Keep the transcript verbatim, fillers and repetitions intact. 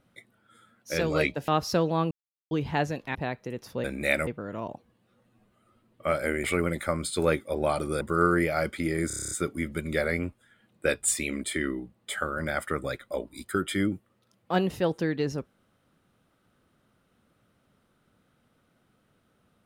So, and like, like the off so long really hasn't impacted its flavor, nano- flavor at all. Uh, eventually, when it comes to like a lot of the brewery I P As that we've been getting that seem to turn after like a week or two. Unfiltered is a